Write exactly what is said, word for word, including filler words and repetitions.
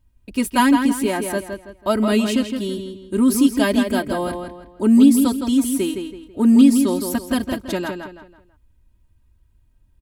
پاکستان کی سیاست اور معیشت کی روسی کاری کا دور انیس سو تیس سے انیس سو ستر تک چلا۔